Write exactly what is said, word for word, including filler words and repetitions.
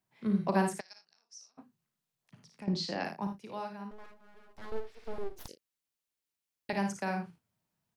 Mm. Och ganska gamla också. Kanske åttio år gamla. Ganska